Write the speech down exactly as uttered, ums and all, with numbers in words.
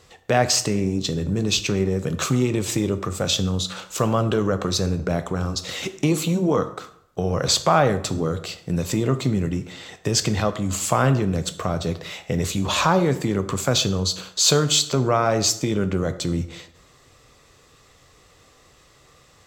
backstage and administrative and creative theater professionals from underrepresented backgrounds. If you work or aspire to work in the theater community, this can help you find your next project. And if you hire theater professionals, search the Rise Theater Directory